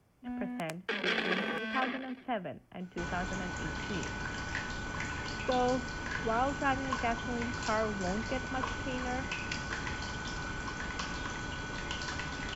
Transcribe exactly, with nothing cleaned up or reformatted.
percent between two thousand seven and two thousand eighteen. So, while driving a gasoline car won't get much cleaner,